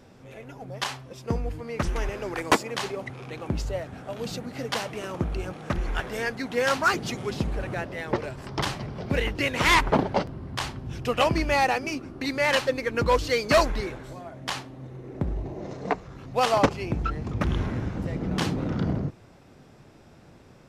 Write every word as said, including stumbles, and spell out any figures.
They know, man. It's no more for me to explain. They know when they gonna see the video, they gonna be sad. I wish we could have got down with them. I damn you, damn right you wish you could have got down with us. But it didn't happen. So don't be mad at me. Be mad at the nigga negotiating your deals. Well, all G's, man.